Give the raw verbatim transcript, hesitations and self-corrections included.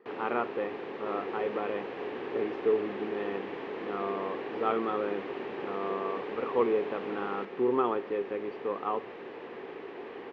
Arate, Aibare, takisto uvidíme zaujímavé vrcholy etap na Tourmalete, takisto Alp